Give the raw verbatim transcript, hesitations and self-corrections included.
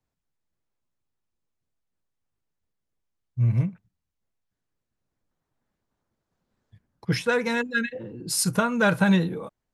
Hı hı. Kuşlar genelde hani standart hani